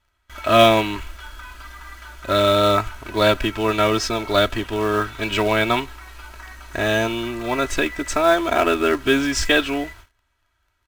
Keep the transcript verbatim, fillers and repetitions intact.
Um, uh, I'm glad people are noticing. I'm glad people are enjoying them and want to take the time out of their busy schedule